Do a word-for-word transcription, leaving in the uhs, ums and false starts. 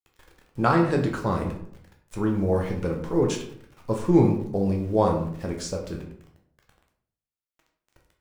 Nine had declined, three more had been approached, of whom only one had accepted.